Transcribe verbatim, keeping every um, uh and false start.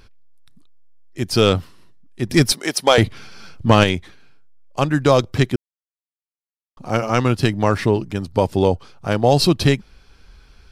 it's a it, it's it's my my underdog pick. I, I'm going to take Marshall against Buffalo. I am also taking